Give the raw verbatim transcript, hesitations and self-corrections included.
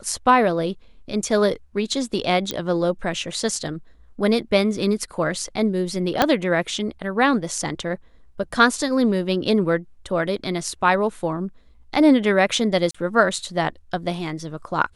spirally until it reaches the edge of a low-pressure system, when it bends in its course and moves in the other direction and around this center, but constantly moving inward toward it in a spiral form and in a direction that is reversed to that of the hands of a clock.